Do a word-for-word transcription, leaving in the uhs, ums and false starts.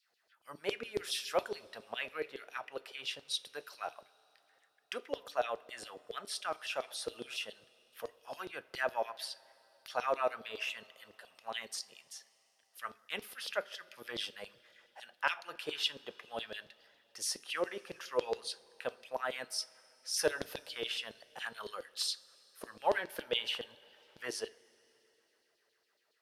Or maybe you're struggling to migrate your applications to the cloud. Drupal Cloud is a one-stop shop solution for all your DevOps, cloud automation, and compliance needs. From infrastructure provisioning and application deployment to security controls, compliance, certification, and alerts. For more information, visit